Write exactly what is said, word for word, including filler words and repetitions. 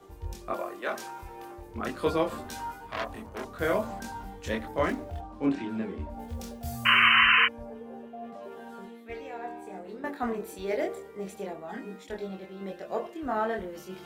Aber ja, Microsoft, H P Burgkhoff, Checkpoint und viele mehr. Auf welche Art Sie auch immer kommunizieren, NextIR One steht Ihnen dabei mit der optimalen Lösung